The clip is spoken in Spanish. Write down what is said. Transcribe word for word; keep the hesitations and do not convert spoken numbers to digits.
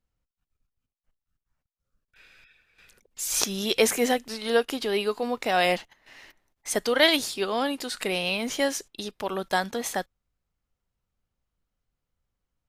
Sí, es que exacto, yo lo que yo digo como que, a ver, sea tu religión y tus creencias y por lo tanto está